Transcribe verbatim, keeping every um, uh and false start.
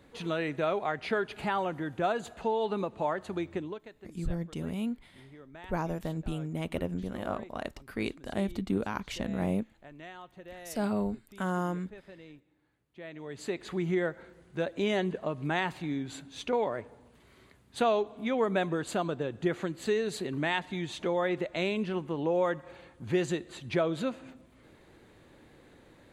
Fortunately, though, our church calendar does pull them apart so we can look at them you separately. Are doing rather than being negative and being like, oh, well, I have to create, I have to do action, right? And now today, so, um, Epiphany, January sixth, we hear the end of Matthew's story. So you'll remember some of the differences in Matthew's story. The angel of the Lord visits Joseph.